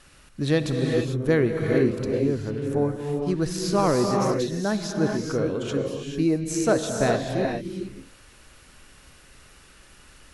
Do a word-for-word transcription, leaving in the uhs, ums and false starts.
The gentleman looked very grave to hear her, for he was sorry that such a nice little girl should be in such bad health.